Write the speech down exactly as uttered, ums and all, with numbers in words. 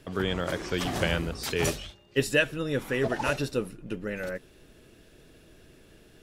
Brainer X, so you ban this stage. It's definitely a favorite, not just of the Brainer X.